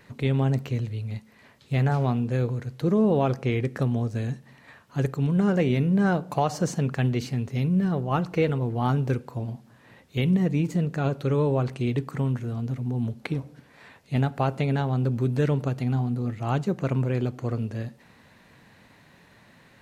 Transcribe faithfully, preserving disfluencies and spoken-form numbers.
முக்கியமான கேள்விங்க. ஏன்னா வந்து ஒரு துருவ வாழ்க்கை எடுக்கும் போது அதுக்கு முன்னால் என்ன காசஸ் அண்ட் கண்டிஷன்ஸ், என்ன வாழ்க்கையை நம்ம வாழ்ந்திருக்கோம், என்ன ரீசனுக்காக துருவ வாழ்க்கை எடுக்கிறோன்றது வந்து ரொம்ப முக்கியம். ஏன்னா பார்த்தீங்கன்னா வந்து புத்தரும் பார்த்திங்கன்னா வந்து ஒரு ராஜ பரம்பரையில் பிறந்து